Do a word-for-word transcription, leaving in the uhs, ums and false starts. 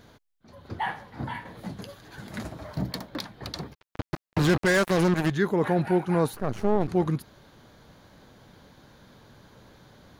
O G P S nós vamos dividir, colocar um pouco no nosso cachorro, um pouco no